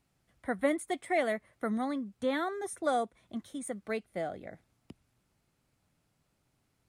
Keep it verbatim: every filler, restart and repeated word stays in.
Prevents the trailer from rolling down the slope in case of brake failure.